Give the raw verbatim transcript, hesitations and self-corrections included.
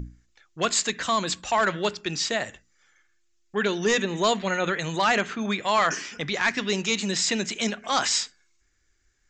What's to come is part of what's been said. We're to live and love one another in light of who we are and be actively engaging the sin that's in us.